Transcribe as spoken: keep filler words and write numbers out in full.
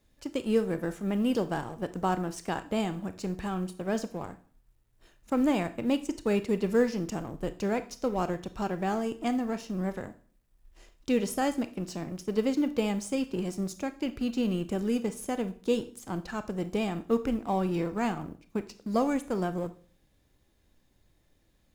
to the Eel River from a needle valve at the bottom of Scott Dam, which impounds the reservoir. From there, it makes its way to a diversion tunnel that directs the water to Potter Valley and the Russian River. Due to seismic concerns, the Division of Dam Safety has instructed P G and E to leave a set of gates on top of the dam open all year round, which lowers the level of